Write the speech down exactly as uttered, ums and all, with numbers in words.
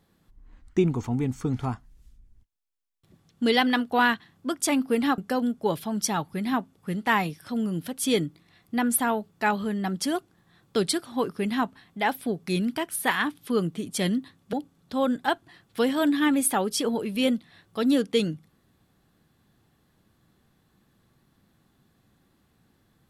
Tin của phóng viên Phương Thoa. mười lăm năm qua, bức tranh khuyến học công của phong trào khuyến học, khuyến tài không ngừng phát triển. Năm sau cao hơn năm trước. Tổ chức hội khuyến học đã phủ kín các xã, phường, thị trấn, thôn, ấp với hơn hai mươi sáu triệu hội viên, có nhiều tỉnh